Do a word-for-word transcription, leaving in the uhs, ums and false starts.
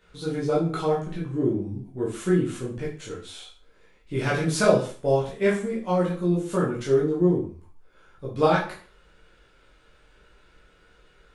of his uncarpeted room were free from pictures. He had himself bought every article of furniture in the room. A black